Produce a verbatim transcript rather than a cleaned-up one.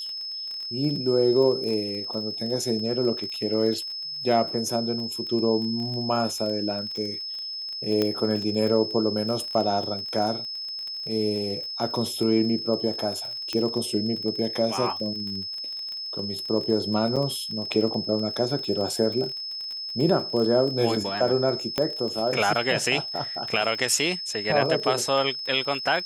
Y luego, eh, cuando tenga ese dinero, lo que quiero es, ya pensando en un futuro más adelante, eh, con el dinero por lo menos para arrancar eh, a construir mi propia casa. Quiero construir mi propia casa wow. con, con mis propias manos. No quiero comprar una casa, quiero hacerla. Mira, podría necesitar bueno. un arquitecto, ¿sabes? Claro que sí, claro que sí. Si quieres te paso el, el contacto